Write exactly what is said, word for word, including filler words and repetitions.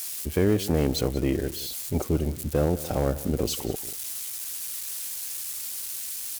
various names over the years, including Bell Tower Middle School.